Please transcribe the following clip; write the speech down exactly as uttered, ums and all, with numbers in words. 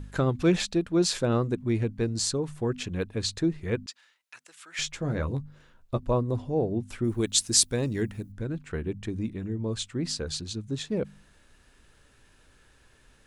accomplished, it was found that we had been so fortunate as to hit, at the first trial, upon the hole through which the Spaniard had penetrated to the innermost recesses of the ship.